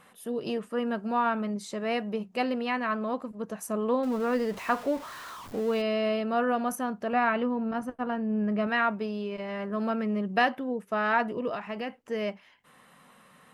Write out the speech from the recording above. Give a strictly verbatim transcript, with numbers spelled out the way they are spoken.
دسوقي، وفي مجموعة من الشباب بيتكلم يعني عن مواقف بتحصل لهم وبيقعدوا يضحكوا. ومرة مثلا طلع عليهم مثلا جماعة بي اللي هما من البدو، فقعدوا يقولوا حاجات